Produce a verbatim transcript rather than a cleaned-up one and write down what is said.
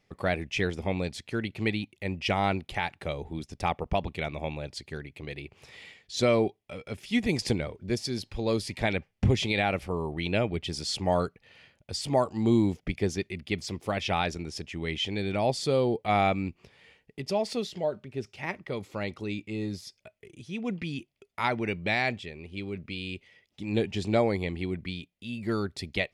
Democrat who chairs the Homeland Security Committee, and John Katko, who's the top Republican on the Homeland Security Committee. So a, a few things to note. This is Pelosi kind of pushing it out of her arena, which is a smart a smart move because it, it gives some fresh eyes on the situation. And it also um, it's also smart because Katko, frankly, is he would be, I would imagine he would be, just knowing him, he would be eager to get